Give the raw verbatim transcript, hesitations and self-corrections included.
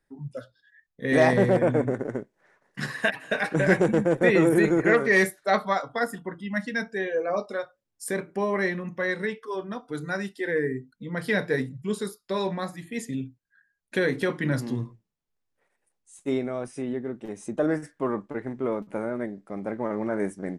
preguntas. Eh, sí, sí, creo que está fácil, porque imagínate la otra, ser pobre en un país rico, no, pues nadie quiere, imagínate, incluso es todo más difícil. ¿Qué, qué opinas Ujú. tú? Sí, no, sí, yo creo que sí. Tal vez por, por ejemplo, tratando de encontrar como alguna desventaja